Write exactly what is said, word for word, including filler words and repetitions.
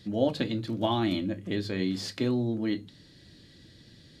Water into wine is a skill which